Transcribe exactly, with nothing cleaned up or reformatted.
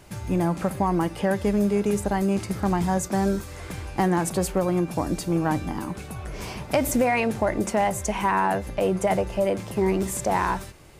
you know, perform my caregiving duties that I need to for my husband, and that's just really important to me right now. It's very important to us to have a dedicated, caring staff.